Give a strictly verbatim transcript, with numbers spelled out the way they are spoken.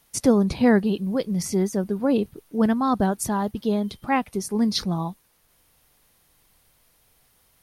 still interrogating witnesses of the rape when a mob outside began to practice lynch law.